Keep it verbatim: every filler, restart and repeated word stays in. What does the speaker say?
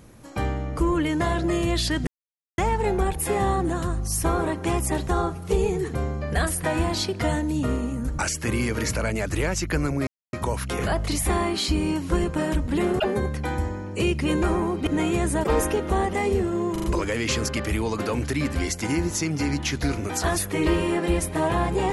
Кулинарные шедевры Мартьяна, сорок пять сортов вин, настоящий камин. Астерия в ресторане «Адриатика» на Маяковке. Потрясающий выбор блюд, и к вину бедные закуски подают. Благовещенский переулок, дом три, двести девять, семь девять четырнадцать. Астерия в ресторане